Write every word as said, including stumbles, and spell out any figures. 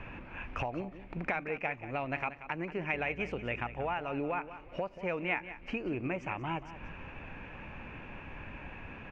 ของการบริการของเรานะครับอันนั้นคือไฮไลท์ที่สุดเลยครับเพราะว่าเรารู้ว่าโฮสเทลเนี่ยที่อื่นไม่สามารถ